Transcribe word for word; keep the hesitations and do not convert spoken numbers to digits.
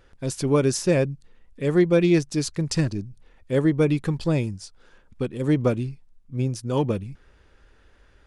As to what is said, everybody is discontented, everybody complains, but everybody means nobody.